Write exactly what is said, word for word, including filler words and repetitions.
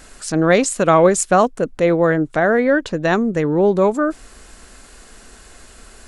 and race that always felt that they were inferior to them they ruled over?